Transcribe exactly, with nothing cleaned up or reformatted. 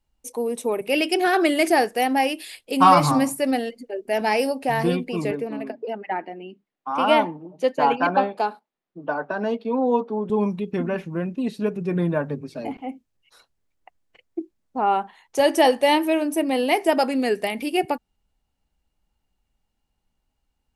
School छोड़ के, लेकिन हाँ मिलने चलते हैं भाई। हाँ इंग्लिश हाँ, मिस से मिलने चलते हैं भाई, वो क्या ही बिल्कुल टीचर थी, उन्होंने बिल्कुल। कभी हमें डांटा नहीं। ठीक हाँ, है, चल डाटा चलेंगे नहीं, पक्का। डाटा नहीं क्यों, वो तू जो उनकी फेवरेट स्टूडेंट थी इसलिए तुझे नहीं डांटे थे शायद। हाँ, चल चलते हैं फिर उनसे मिलने, जब अभी मिलते हैं, ठीक है।